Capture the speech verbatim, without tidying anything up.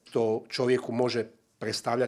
to čovjeku može predstavljati